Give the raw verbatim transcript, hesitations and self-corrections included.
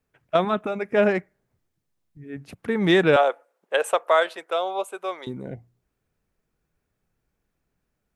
Tá matando cara de primeira. Essa parte então você domina.